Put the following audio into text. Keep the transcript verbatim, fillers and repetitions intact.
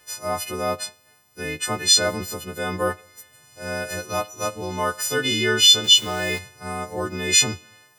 After that, the twenty-seventh of November, uh, that, that will mark thirty years since my uh, ordination.